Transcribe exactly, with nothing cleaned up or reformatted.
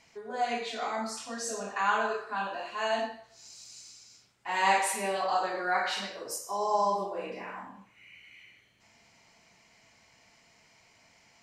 Your legs, your arms, torso, and out of the crown of the head. Exhale, other direction. It goes all the way down.